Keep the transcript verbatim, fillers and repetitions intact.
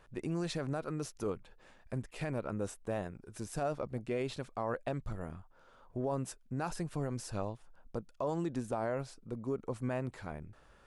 The English have not understood, and cannot understand, the self-abnegation of our emperor, who wants nothing for himself, but only desires the good of mankind.